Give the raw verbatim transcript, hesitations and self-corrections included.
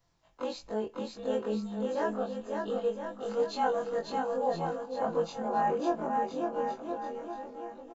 Ты что, ты что, ты что, тягу, или изучала тепло обычного Олега?